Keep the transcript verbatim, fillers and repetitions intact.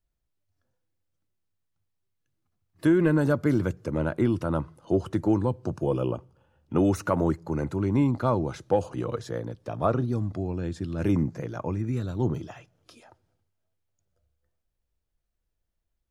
Tyynenä ja pilvettömänä iltana huhtikuun loppupuolella nuuskamuikkunen tuli niin kauas pohjoiseen, että varjonpuoleisilla rinteillä oli vielä lumiläikkiä.